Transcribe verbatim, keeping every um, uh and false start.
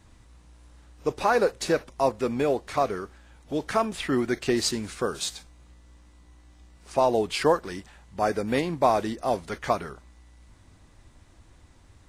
The pilot tip of the mill cutter will come through the casing first, followed shortly by the main body of the cutter.